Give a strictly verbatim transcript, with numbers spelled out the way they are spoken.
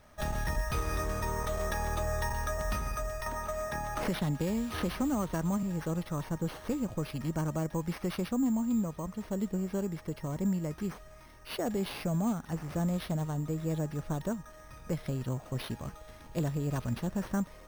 سه‌شنبه ششم آذر ماه هزار و چهارصد و سه خورشیدی برابر با بیست و ششم ماه نوامبر سال دو هزار و بیست و چهار میلادی است. شب شما عزیزان شنونده رادیو فردا به خیر و خوشی باد. الهه روانشاد هستم.